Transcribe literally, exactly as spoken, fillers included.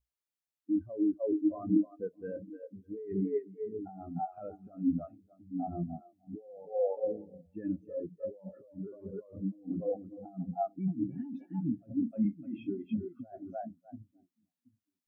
in whole whole time that the really um, Palestine um, war, genocide, even even issue cracks.